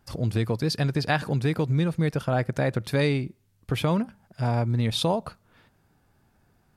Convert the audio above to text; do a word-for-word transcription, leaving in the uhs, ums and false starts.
ontwikkeld is. En het is eigenlijk ontwikkeld min of meer tegelijkertijd door twee personen. Uh, meneer Salk